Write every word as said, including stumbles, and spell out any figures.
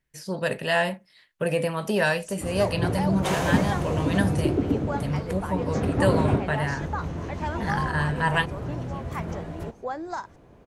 Es súper clave porque te motiva, ¿viste? Ese día que no tenés muchas ganas, por lo menos te, te empuja un poquito como para nada, arrancar.